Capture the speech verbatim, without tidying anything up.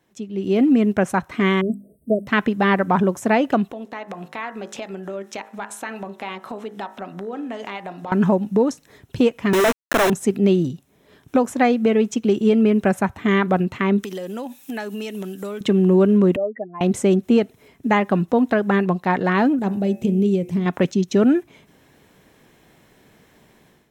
ជីកលីអៀនមានប្រសាសន៍ថារដ្ឋាភិបាលរបស់លោកស្រីកំពុងតែបង្កើតមជ្ឈមណ្ឌលចាក់វ៉ាក់សាំងបង្ការ កូវីដ ដប់ប្រាំបួន នៅឯតំបន់ Home Bush ភាគខាងលិចក្រុង Sydney លោកស្រី Berry ជីកលីអៀនមានប្រសាសន៍ថាបន្ថែមពីលើនោះនៅមានមណ្ឌលចំនួនមួយរយកន្លែងផ្សេងទៀតដែលកំពុងត្រូវបានបង្កើតឡើងដើម្បីធានាថាប្រជាជន